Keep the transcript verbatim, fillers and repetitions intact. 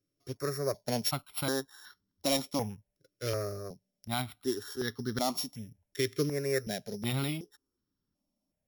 potvrzovat transakce, které v tom uh, nějak ty, jakoby v rámci té kryptoměny jedné proběhly.